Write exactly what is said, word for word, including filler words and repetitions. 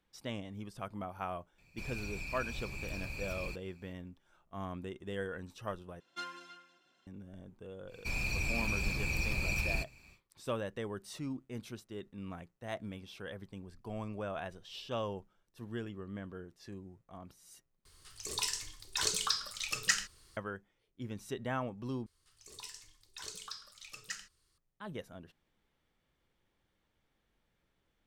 Stan, he was talking about how because of this partnership with the N F L, they've been um, they they're in charge of like and the, the performers and different things like that, so that they were too interested in like that, making sure everything was going well as a show to really remember to um, ever even sit down with Blue. I guess under.